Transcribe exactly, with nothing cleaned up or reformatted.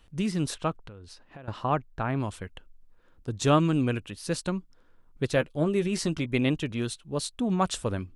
These instructors had a hard time of it. The German military system, which had only recently been introduced, was too much for them.